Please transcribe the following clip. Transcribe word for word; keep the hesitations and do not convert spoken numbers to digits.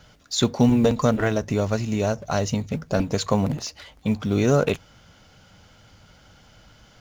Sucumben con relativa facilidad a desinfectantes comunes, incluido el